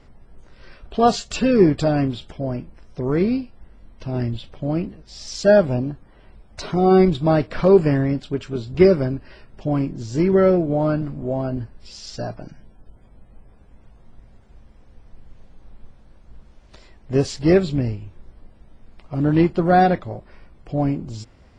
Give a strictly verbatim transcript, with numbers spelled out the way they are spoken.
plus two times zero point three times zero point seven times my covariance, which was given zero point zero one one seven. This gives me, underneath the radical, zero point